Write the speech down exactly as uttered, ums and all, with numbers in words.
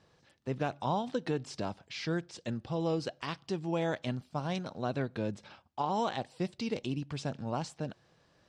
They've got all the good stuff, shirts and polos, activewear, and fine leather goods, all at fifty to eighty percent less than